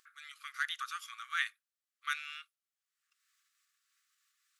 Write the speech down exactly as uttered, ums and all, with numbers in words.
มันมีความภักดีต่อเจ้าของนะเว้ยมัน